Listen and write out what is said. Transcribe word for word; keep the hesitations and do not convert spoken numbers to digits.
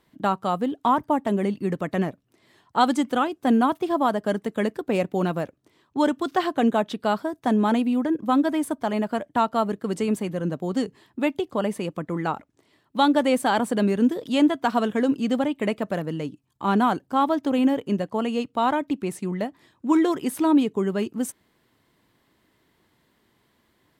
டாக்காவில் ஆர்ப்பாட்டங்களில் ஈடுபட்டனர். அவிஜித் ராய் தன் நாத்திகவாத கருத்துக்களுக்கு பெயர் போனவர். ஒரு புத்தக கண்காட்சிக்காக தன் மனைவியுடன் வங்கதேச தலைநகர் டாக்காவிற்கு விஜயம் செய்திருந்தபோது வெட்டி கொலை செய்யப்பட்டுள்ளார். வங்கதேச அரசிடமிருந்து எந்த தகவல்களும் இதுவரை கிடைக்கப்பெறவில்லை. ஆனால் காவல்துறையினர் இந்த கொலையை பாராட்டி பேசியுள்ள உள்ளூர் இஸ்லாமிய குழுவை